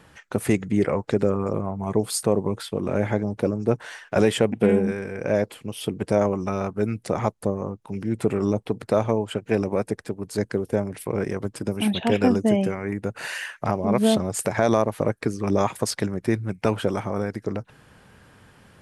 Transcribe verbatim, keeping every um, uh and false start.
كافيه كبير او كده معروف، ستاربكس ولا اي حاجه من الكلام ده، الاقي شاب مم. آه، قاعد في نص البتاع، ولا بنت حاطه الكمبيوتر اللابتوب بتاعها وشغاله بقى تكتب وتذاكر وتعمل. ف... يا بنتي ده مش مش مكان عارفة اللي انت ازاي. بتعمليه ده. انا ما اعرفش، انا بالظبط. استحاله اعرف اركز ولا احفظ كلمتين من الدوشه اللي حواليا دي كلها.